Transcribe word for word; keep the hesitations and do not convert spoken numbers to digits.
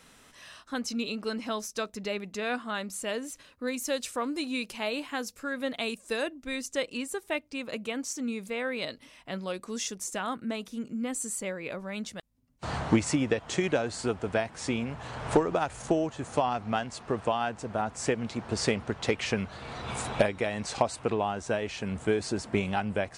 Hunter New England Health's Doctor David Durkheim says research from the U K has proven a third booster is effective against the new variant, and locals should start making necessary arrangements. We see that two doses of the vaccine for about four to five months provides about seventy percent protection against hospitalisation versus being unvaccinated.